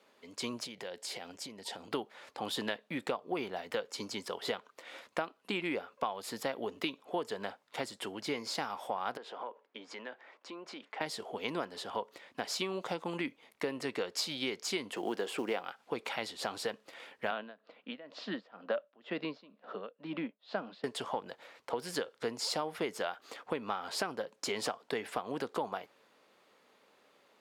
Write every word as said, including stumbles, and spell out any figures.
经济的强劲的程度，同时呢预告未来的经济走向。当利率啊保持在稳定或者呢开始逐渐下滑的时候，以及呢经济开始回暖的时候，那新屋开工率跟这个企业建筑物的数量啊会开始上升。然而呢，一旦市场的不确定性和利率上升之后呢，投资者跟消费者啊会马上的减少对房屋的购买。